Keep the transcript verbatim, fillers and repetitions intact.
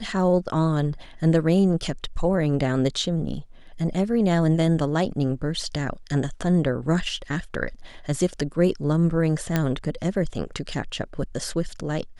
howled on, and the rain kept pouring down the chimney, and every now and then the lightning burst out, and the thunder rushed after it, as if the great lumbering sound could ever think to catch up with the swift light